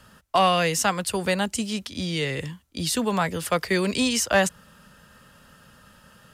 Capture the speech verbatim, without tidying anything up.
og øh, sammen med to venner, de gik i, øh, i supermarkedet for at købe en is, og jeg